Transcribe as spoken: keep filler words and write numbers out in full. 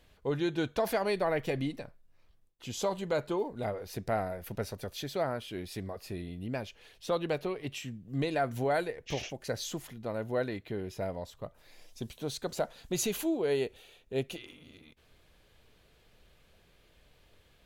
Au lieu de t'enfermer dans la cabine, tu sors du bateau. Là, c'est pas, faut pas sortir de chez soi. Hein, c'est, c'est une image. Tu sors du bateau et tu mets la voile pour, pour que ça souffle dans la voile et que ça avance, quoi. C'est plutôt c'est comme ça. Mais c'est fou. Et, et, et,